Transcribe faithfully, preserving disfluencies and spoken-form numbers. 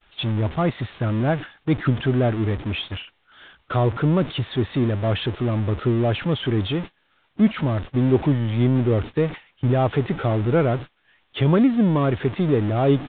için yapay sistemler ve kültürler üretmiştir. Kalkınma kisvesiyle başlatılan batılılaşma süreci üç Mart bin dokuz yüz yirmi dört'te hilafeti kaldırarak Kemalizm marifetiyle laikliği